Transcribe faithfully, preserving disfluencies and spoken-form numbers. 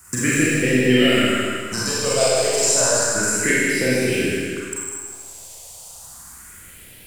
Visit in Iran to provide criticized censorship.